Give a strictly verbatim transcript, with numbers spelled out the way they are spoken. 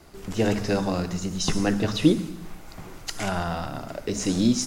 directeur des éditions Malpertuis, euh, essayiste,